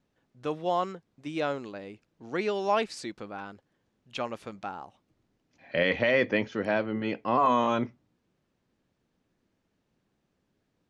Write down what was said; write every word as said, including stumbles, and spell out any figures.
The one, the only, real-life Superman, Jonathan Bell. Hey, hey, thanks for having me on.